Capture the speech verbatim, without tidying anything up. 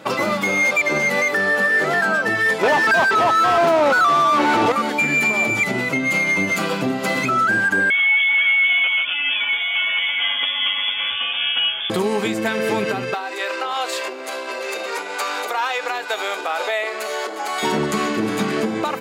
Du bist ein Fund an Barrier-Notch, frei preis der Wimper weg.